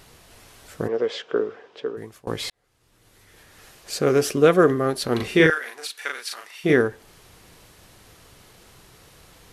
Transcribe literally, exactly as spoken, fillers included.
for another screw to reinforce. So this lever mounts on here, and this pivots on here.